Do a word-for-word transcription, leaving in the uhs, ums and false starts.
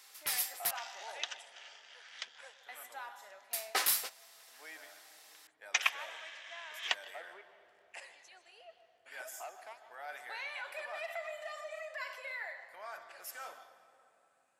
Here, I just stopped it. I stopped it, okay? Leaving. Yeah, let's go. Let's get out of here. Did you leave? Yes. I'm We're out of here. Wait, okay, wait for me. Don't leave me back here. Come on, let's go.